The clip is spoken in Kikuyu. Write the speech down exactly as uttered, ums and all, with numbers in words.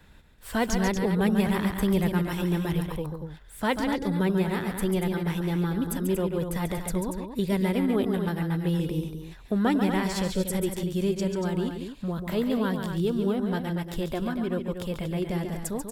Ferdinand Omanyala atenyeraga amahenya mariko. Ferdinand Omanyala atenyeraga amahenya ma mita mirongo itandatu igana rimwe na magana meri. Omanyala aciarirwo tariki igiri Januari mwaka-ini wa ngiri imwe magana kenda ma mirongo kenda na ithathatu